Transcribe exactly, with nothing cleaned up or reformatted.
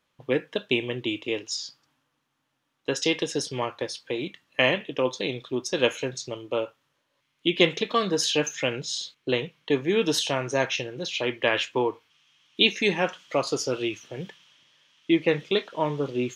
with the payment details. The status is marked as paid, and it also includes a reference number. You can click on this reference link to view this transaction in the Stripe dashboard. If you have to process a refund, you can click on the refund